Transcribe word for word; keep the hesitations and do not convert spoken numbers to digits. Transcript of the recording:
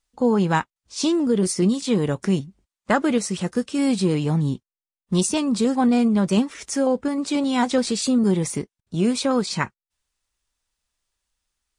好位はシングルスにじゅうろくい、ダブルスひゃくきゅうじゅうよんい。にせんじゅうごねんの全仏オープンジュニア女子シングルス優勝者。